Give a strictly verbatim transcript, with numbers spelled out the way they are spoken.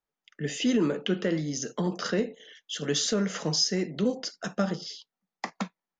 Le film totalise entrées sur le sol français dont à Paris.